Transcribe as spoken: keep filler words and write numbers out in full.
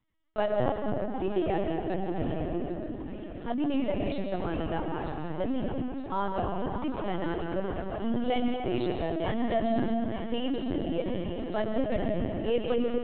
ಹದಿನೇಳನೇ ಶತಮಾನದ ಆರಂಭದಲ್ಲಿ ಆಗ ಬ್ರಿಟಿಷ್ ನಾಯಕರು ಇಂಗ್ಲೆಂಡ್ ದೇಶದ ಲಂಡನ್ ಸ್ಪರ್ಧೆಗಳನ್ನು ಏರ್ಪಡಿಸಿದರು.